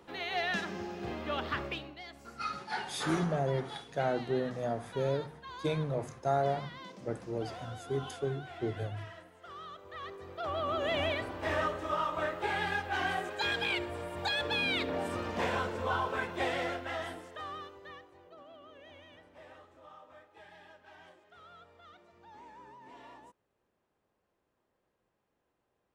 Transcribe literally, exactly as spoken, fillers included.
She married Carbonia Fair, king of Tara, but was unfaithful to him.